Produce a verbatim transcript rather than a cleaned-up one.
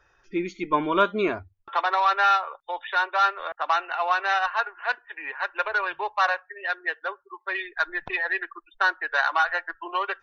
پێویستی بە مۆڵەت نییە. طبعا ئەوانە خۆپشاندان طبعا ئەوانە هەر هەرچی هەر لەبەرەوەی بۆ پاراستنی ئەمنیەت لەو ظروفەی ئەمنیەتی هەرێمی کوردستان تێدا ئەمە ئاگاداربوونەوە